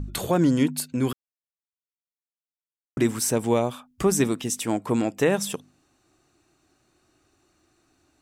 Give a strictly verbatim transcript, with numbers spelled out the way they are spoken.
trois minutes, nous voulez-vous savoir? Posez vos questions en commentaire sur